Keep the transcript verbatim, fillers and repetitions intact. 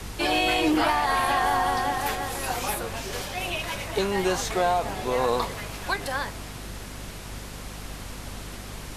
In the scrapbook. We're done.